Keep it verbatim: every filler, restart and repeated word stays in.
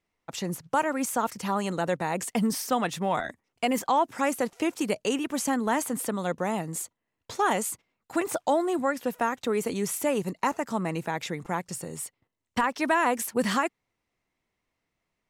options, buttery soft Italian leather bags, and so much more. And is all priced at fifty to eighty percent less than similar brands. Plus, Quince only works with factories that use safe and ethical manufacturing practices. Pack your bags with high